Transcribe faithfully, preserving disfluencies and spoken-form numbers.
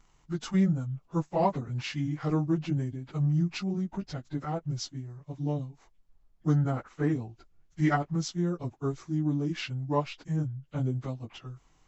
Between them, her father and she had originated a mutually protective atmosphere of love. When that failed, the atmosphere of earthly relation rushed in and enveloped her.